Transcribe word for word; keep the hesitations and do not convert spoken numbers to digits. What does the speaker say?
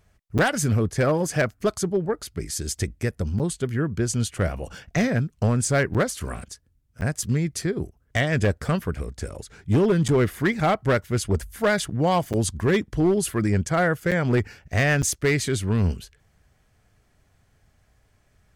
Radisson Hotels have flexible workspaces to get the most of your business travel and on-site restaurants. That's me too. And at Comfort Hotels, you'll enjoy free hot breakfast with fresh waffles, great pools for the entire family, and spacious rooms.